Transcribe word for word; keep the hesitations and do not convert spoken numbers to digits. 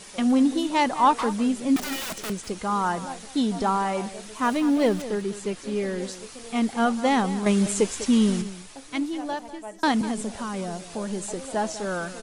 And when he had offered these incenses to God, he died, having lived thirty-six years, and of them reigned sixteen. And he left his son Hezekiah for his successor.